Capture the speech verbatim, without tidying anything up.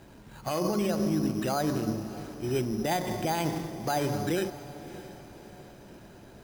How many of you will join in, in that gang by break?